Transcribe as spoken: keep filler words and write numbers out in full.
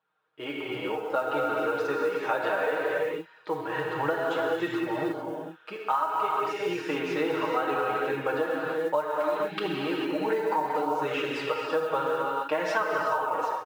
एक नियोक्ता की नजर से देखा जाए तो मैं थोड़ा चिंतित हूँ कि आपके इस्तीफे से हमारे वेतन बजट और टीम के लिए पूरे कॉम्पेंसेशन स्ट्रक्चर पर कैसा प्रभाव पड़ सकता है।